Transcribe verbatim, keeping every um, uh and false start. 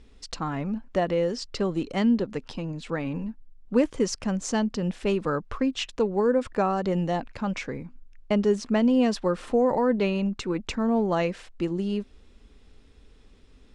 time, that is, till the end of the king's reign, with his consent and favor preached the word of God in that country, and as many as were foreordained to eternal life believed.